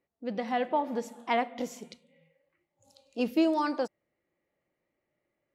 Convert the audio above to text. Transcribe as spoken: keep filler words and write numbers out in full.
with the help of this electricity. If you want to